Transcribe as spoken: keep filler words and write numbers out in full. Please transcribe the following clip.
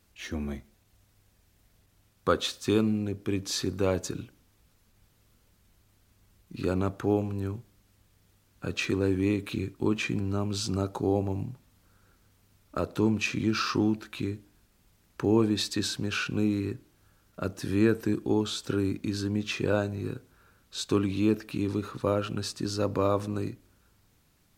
чумы. Почтенный председатель, я напомню о человеке, очень нам знакомом, о том, чьи шутки, повести смешные, ответы острые и замечания, столь едкие в их важности забавной,